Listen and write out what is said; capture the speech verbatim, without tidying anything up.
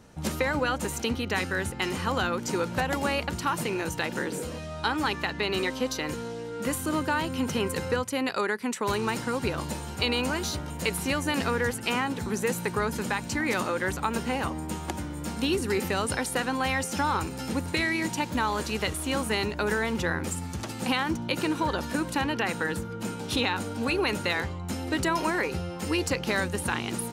Farewell to stinky diapers and hello to a better way of tossing those diapers. Unlike that bin in your kitchen, this little guy contains a built-in odor-controlling microbial. In English, it seals in odors and resists the growth of bacterial odors on the pail. These refills are seven layers strong, with barrier technology that seals in odor and germs. And it can hold a poop ton of diapers. Yeah, we went there. But don't worry, we took care of the science.